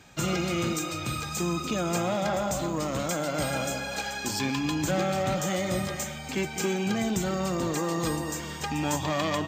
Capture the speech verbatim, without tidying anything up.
तो क्या हुआ, जिंदा है कितने लोग मोहब्बत